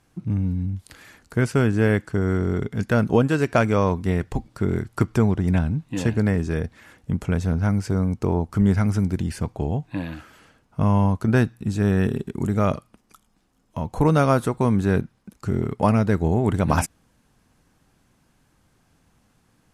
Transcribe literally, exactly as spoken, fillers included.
음, 그래서 이제 그 일단 원자재 가격의 폭, 그 급등으로 인한 예. 최근에 이제 인플레이션 상승 또 금리 상승들이 있었고, 예. 어 근데 이제 우리가 어 코로나가 조금 이제 그 완화되고 우리가 마스